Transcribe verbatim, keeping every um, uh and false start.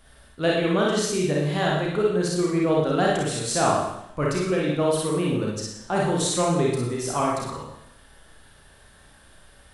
Let your Majesty then have the goodness to read all the letters yourself, particularly those from England. I hold strongly to this article.